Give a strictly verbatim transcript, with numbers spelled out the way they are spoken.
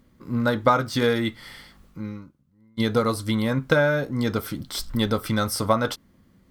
najbardziej niedorozwinięte, niedofi- niedofinansowane,